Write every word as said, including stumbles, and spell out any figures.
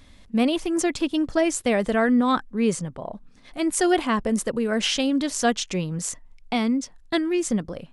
Many things are taking place there that are not reasonable, and so it happens that we are ashamed of such dreams, and unreasonably.